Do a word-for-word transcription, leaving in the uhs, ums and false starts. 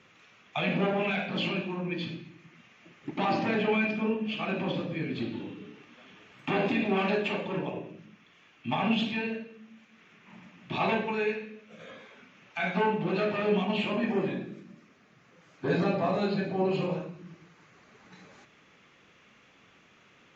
আমি ভোর একটা সময় করে মিছিল পাঁচটায় জমায়েত করুন, সাড়ে পাঁচটার দিকে মিছিল করুন, প্রতি ওয়ার্ডের চক্কর পাবো, মানুষকে ভালো করে একদম বোঝাতে হবে। মানুষ সবই বোঝে, রেজাল্ট ভালো হয়েছে পৌরসভায়,